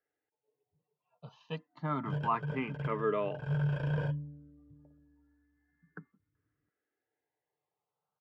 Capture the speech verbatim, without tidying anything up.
A thick coat of black paint covered all.